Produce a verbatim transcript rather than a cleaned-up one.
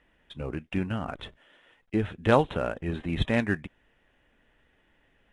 It's noted do not. If delta is the standard